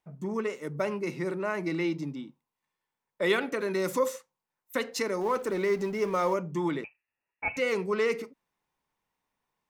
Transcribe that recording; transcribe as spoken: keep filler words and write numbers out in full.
duule e bange hirnaange leydi ndi. E yontere nde fof feccere wotere leydi ndi ma wat duule te nguleeki